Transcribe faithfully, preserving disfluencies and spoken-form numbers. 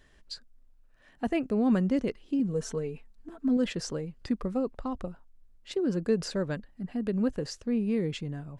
I think the woman did it heedlessly, not maliciously, to provoke Papa. She was a good servant, and had been with us three years, you know.